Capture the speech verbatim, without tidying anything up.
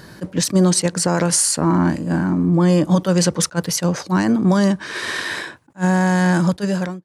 Плюс-мінус, як зараз ми готові запускатися офлайн, ми готові гарантувати